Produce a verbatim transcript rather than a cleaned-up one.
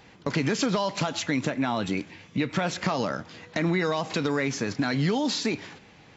Okay, this is all touchscreen technology. You press color, and we are off to the races. Now, you'll see...